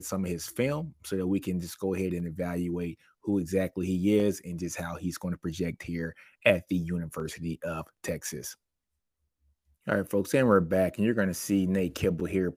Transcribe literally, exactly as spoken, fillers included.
some of his film so that we can just go ahead and evaluate who exactly he is and just how he's going to project here at the University of Texas. All right, folks, and we're back, and you're going to see Nate Kibble here